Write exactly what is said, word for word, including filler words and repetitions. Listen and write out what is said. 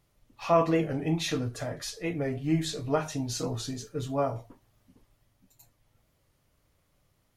Hardly an insular text, it made use of Latin sources as well.